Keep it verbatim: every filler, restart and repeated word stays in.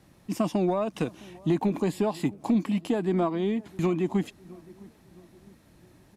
mille cinq cents watts, les compresseurs c'est compliqué à démarrer, ils ont des coefficients